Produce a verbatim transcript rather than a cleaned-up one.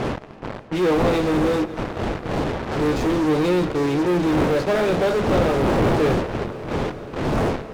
이 영화에서는 그 주인공이 그 인공지능과 사랑에 빠졌다라고 이제